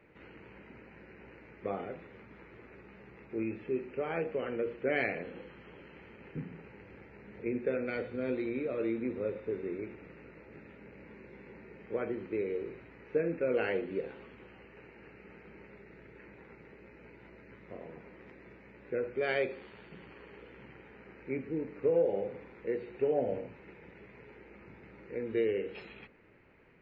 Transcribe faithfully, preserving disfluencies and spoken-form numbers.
But we should try to understand internationally or universally what is the central idea. Oh. Just like if you throw a stone in the